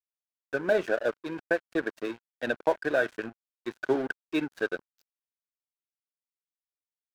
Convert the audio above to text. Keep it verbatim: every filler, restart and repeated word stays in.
The measure of infectivity in a population is called incidence.